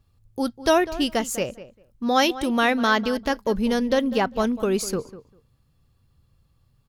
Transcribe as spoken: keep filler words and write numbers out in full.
উত্তৰ ঠিক আছে, মই তোমাৰ মা দেউতাক অভিনন্দন জ্ঞাপন কৰিছো।